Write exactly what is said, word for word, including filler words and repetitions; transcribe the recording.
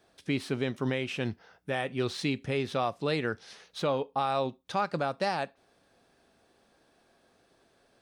piece of information that you'll see pays off later. So I'll talk about that.